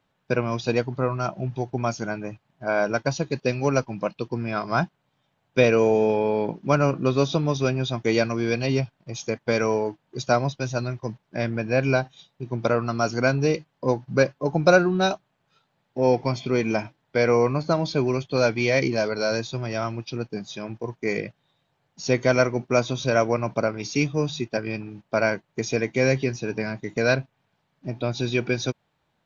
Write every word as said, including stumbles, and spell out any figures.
pero me gustaría comprar una un poco más grande. Ah, la casa que tengo la comparto con mi mamá, pero bueno, los dos somos dueños, aunque ella no vive en ella, este, pero estábamos pensando en, com- en venderla y comprar una más grande o, ve- o comprar una o construirla, pero no estamos seguros todavía y la verdad eso me llama mucho la atención porque sé que a largo plazo será bueno para mis hijos y también para que se le quede a quien se le tenga que quedar. Entonces yo pienso